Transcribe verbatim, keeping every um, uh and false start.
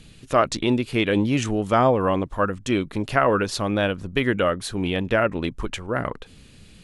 thought to indicate unusual valor on the part of Duke and cowardice on that of the bigger dogs whom he undoubtedly put to rout.